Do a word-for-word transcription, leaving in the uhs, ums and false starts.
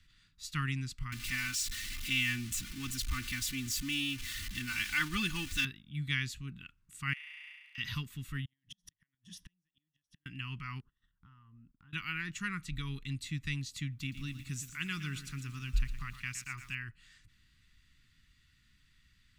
starting this podcast and what this podcast means to me. And I, I really hope that you guys would find it helpful for you, just, just things that you just didn't know about. Um, I, I try not to go into things too deeply because I know there's tons of other tech podcasts out there